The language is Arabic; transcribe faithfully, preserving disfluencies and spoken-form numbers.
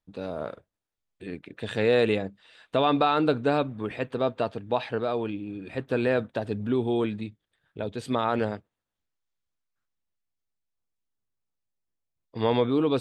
ده كخيال يعني. طبعا بقى عندك دهب والحته بقى بتاعت البحر بقى، والحته اللي هي بتاعت البلو هول دي، لو تسمع عنها. هما ما بيقولوا